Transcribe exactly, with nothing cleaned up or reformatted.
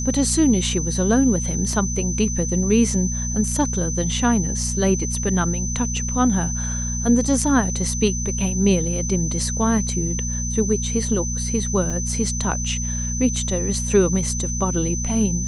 But as soon as she was alone with him, something deeper than reason and subtler than shyness laid its benumbing touch upon her, and the desire to speak became merely a dim disquietude, through which his looks, his words, his touch reached her as through a mist of bodily pain.